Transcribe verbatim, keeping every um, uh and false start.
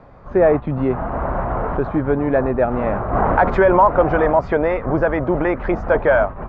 C'est à étudier. Je suis venu l'année dernière. Actuellement, comme je l'ai mentionné, vous avez doublé Chris Tucker.